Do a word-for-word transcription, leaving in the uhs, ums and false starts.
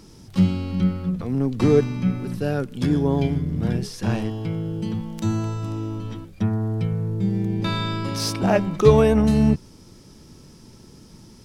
I'm no good without you on my side. It's like going